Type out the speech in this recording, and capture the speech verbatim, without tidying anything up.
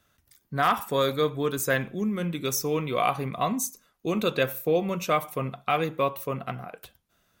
Nachfolger wurde sein unmündiger Sohn Joachim Ernst unter der Vormundschaft von Aribert von Anhalt.